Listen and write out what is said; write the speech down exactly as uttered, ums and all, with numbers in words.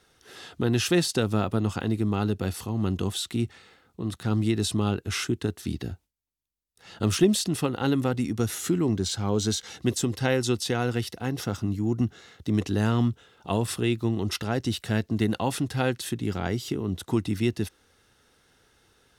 Meine Schwester war aber noch einige Male bei Frau Mandowski und kam jedes Mal erschüttert wieder. Am schlimmsten von allem war die Überfüllung des Hauses mit zum Teil sozial recht einfachen Juden, die mit Lärm, Aufregung und Streitigkeiten den Aufenthalt für die reiche und kultivierte